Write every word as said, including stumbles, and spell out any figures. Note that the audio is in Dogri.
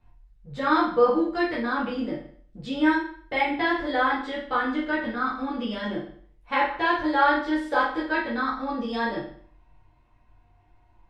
जां बहु घटनां बी न जि'यां पेंटाथलान च पंज घटनां होंदियां न, हेप्टाथलान च सत्त घटनां होंदियां न।